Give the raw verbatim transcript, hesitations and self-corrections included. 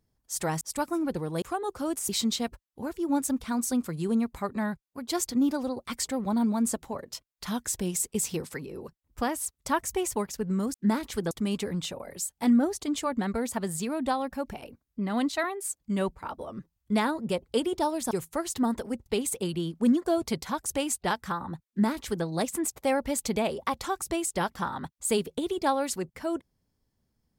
Stress, struggling with a relate, promo code relationship, or if you want some counseling for you and your partner, or just need a little extra one-on-one support, Talkspace is here for you. Plus, Talkspace works with most match with the major insurers, and most insured members have a zero dollar copay. No insurance? No problem. Now get eighty dollars off your first month with Base eighty when you go to Talkspace dot com. Match with a licensed therapist today at Talkspace dot com. Save eighty dollars with code